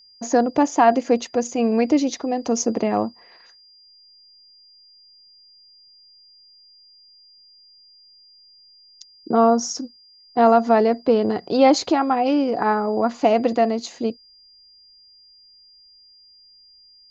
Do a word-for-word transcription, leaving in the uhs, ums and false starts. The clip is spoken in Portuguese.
Passou ano passado e foi tipo assim, muita gente comentou sobre ela. Nossa, ela vale a pena. E acho que a mais a, a febre da Netflix